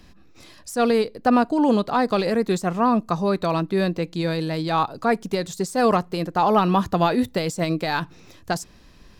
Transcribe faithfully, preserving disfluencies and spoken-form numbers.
Se oli, tämä kulunut aika oli erityisen rankka hoitoalan työntekijöille ja kaikki tietysti seurattiin tätä alan mahtavaa yhteishenkeä tässä